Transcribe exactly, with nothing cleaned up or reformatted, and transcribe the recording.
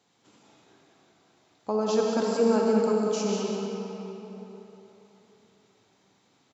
положи в корзину один капучино